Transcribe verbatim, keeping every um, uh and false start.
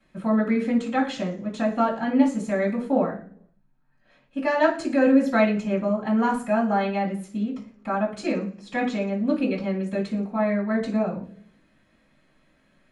perform a brief introduction, which I thought unnecessary before. He got up to go to his writing table, and Laska, lying at his feet, got up too, stretching and looking at him as though to inquire where to go.